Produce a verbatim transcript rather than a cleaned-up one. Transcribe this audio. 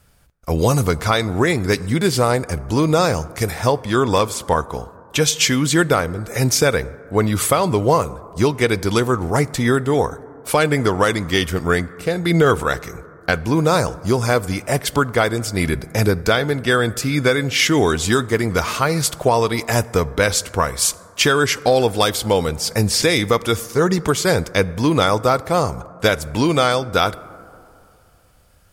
A one-of-a-kind ring that you design at Blue Nile can help your love sparkle. Just choose your diamond and setting. When you've found the one, you'll get it delivered right to your door. Finding the right engagement ring can be nerve-wracking. At Blue Nile, you'll have the expert guidance needed and a diamond guarantee that ensures you're getting the highest quality at the best price. Cherish all of life's moments and save up to thirty percent at Blue Nile dot com. That's Blue Nile dot com.